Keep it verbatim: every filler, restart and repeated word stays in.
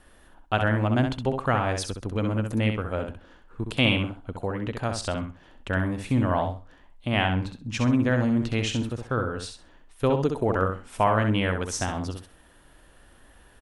uttering lamentable cries with the women of the neighborhood, who came, according to custom, during the funeral, and, joining their lamentations with hers, filled the quarter far and near with sounds of